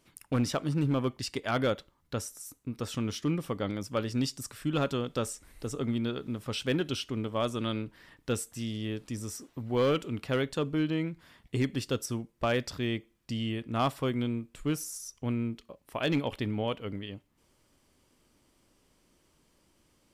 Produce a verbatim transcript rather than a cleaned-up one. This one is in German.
Und ich habe mich nicht mal wirklich geärgert, dass das schon eine Stunde vergangen ist, weil ich nicht das Gefühl hatte, dass das irgendwie eine, eine verschwendete Stunde war, sondern dass die, dieses World- und Character-Building erheblich dazu beiträgt, die nachfolgenden Twists und vor allen Dingen auch den Mord irgendwie